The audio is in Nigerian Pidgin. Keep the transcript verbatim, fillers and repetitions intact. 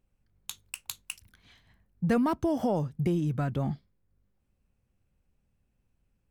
The Mapo Hall dey Ibadan.